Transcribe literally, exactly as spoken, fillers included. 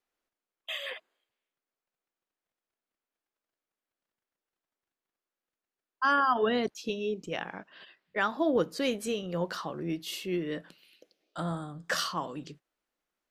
啊，我也听一点儿。然后我最近有考虑去，嗯，考一